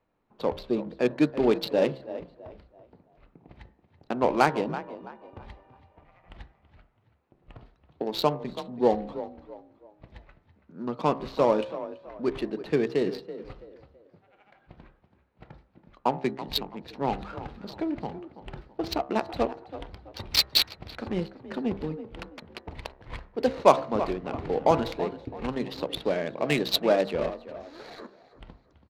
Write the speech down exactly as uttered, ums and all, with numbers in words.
Top's been a good boy today. And not lagging. Or something's wrong. I can't decide which of the two it is. I'm thinking something's wrong. What's going on? What's up, laptop? Come here, come here, boy. What the fuck am I doing that for? Honestly, I need to stop swearing. I need a swear jar.